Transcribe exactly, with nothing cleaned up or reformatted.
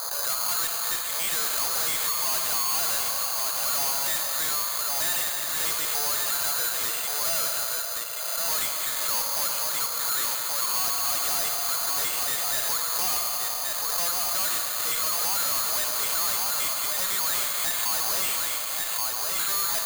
one hundred fifty meters away from Lajang Island, when all ten crew managed to safely board another fishing boat. According to the report of courage from Lajai Conservationist Network Club, the boat started to take on water on Wednesday night due to heavy rain and high waves. The crew had